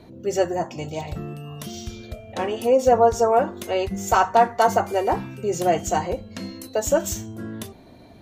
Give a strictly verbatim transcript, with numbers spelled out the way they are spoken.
भिजत घातलेली आहे आणि हे जवळजवळ एक सात आठ तास आपल्याला भिजवायचं आहे. तसंच